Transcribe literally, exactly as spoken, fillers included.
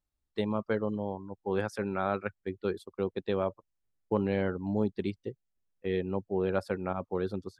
tema, pero no, no podés hacer nada al respecto de eso. Creo que te va a poner muy triste eh, no poder hacer nada por eso. Entonces